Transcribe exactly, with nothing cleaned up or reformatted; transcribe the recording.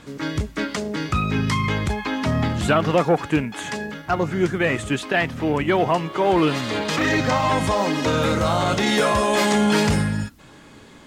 Zaterdagochtend, elf uur geweest, dus tijd voor Johan Kolen. Ik hou van de radio.